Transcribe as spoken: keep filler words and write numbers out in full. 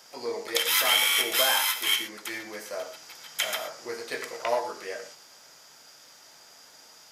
a little bit and trying to pull back, which you would do with a, uh, with a typical auger bit.